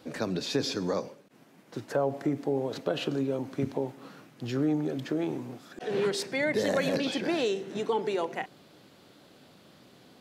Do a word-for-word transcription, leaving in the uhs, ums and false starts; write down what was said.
and come to Cicero. To tell people, especially young people, dream your dreams. If you're spiritually where you need to be, you're going to be okay.